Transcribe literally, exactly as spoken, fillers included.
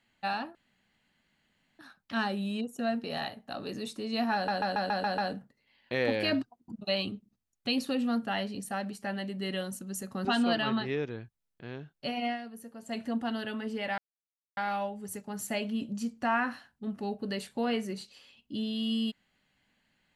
Tá? Aí você vai ver, ah, talvez eu esteja errado. Porque é É, bom também. Tem suas vantagens, sabe? Estar na liderança, você consegue da sua panorama, maneira, é. é, você consegue ter um panorama geral, você consegue ditar um pouco das coisas